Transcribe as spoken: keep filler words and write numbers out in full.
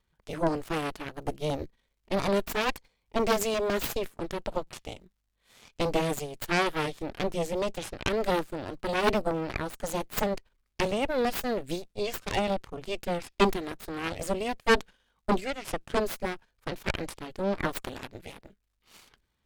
die hohen Feiertage beginnen, in eine Zeit, in der sie massiv unter Druck stehen, in der sie zahlreichen antisemitischen Angriffen und Beleidigungen ausgesetzt sind, erleben müssen, wie Israel politisch international isoliert wird und jüdische Künstler von Veranstaltungen ausgeladen werden.